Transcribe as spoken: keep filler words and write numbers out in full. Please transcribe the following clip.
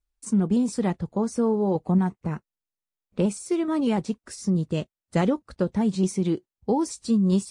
スのビンスらと抗争を行った。レッスルマニアシックスにて、ザ・ロックと対峙するオースチンに